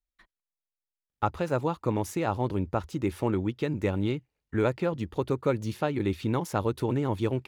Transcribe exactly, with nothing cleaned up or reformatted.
Après avoir commencé à rendre une partie des fonds le week-end dernier, le hacker du protocole DeFi les Finances a retourné environ